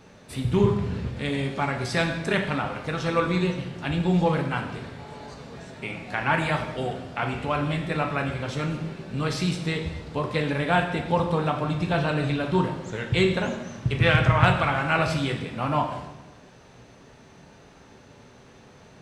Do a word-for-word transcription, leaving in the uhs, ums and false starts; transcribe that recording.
Fitur, eh, para que sean tres palabras, que no se le olvide a ningún gobernante. En Canarias o habitualmente la planificación no existe porque el regate corto en la política es la legislatura. Pero entran y empiezan a trabajar para ganar la siguiente. No, no.